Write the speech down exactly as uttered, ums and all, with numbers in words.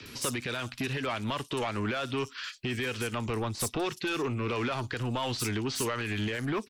صبي كلام كتير حلو عن مرته وعن اولاده. هي ذير ذير نمبر وان سبورتر، انه لولاهم كان هو ما وصل اللي وصل وعمل اللي عمله.